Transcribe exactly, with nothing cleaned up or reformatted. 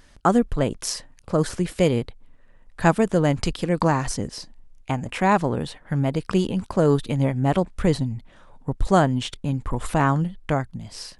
Other plates, closely fitted, covered the lenticular glasses, and the travelers, hermetically enclosed in their metal prison, were plunged in profound darkness.